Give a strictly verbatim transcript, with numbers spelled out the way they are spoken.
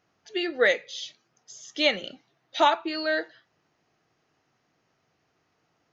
to be rich, skinny, popular,